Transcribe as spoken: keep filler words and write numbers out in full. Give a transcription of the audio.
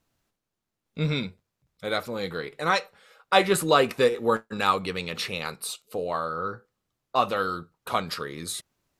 Mm-hmm. I definitely agree. And I, I just like that we're now giving a chance for other countries.